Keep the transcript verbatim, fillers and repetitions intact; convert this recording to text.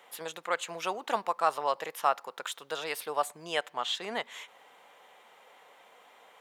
Между прочим, уже утром показывала тридцатку, так что даже если у вас нет машины,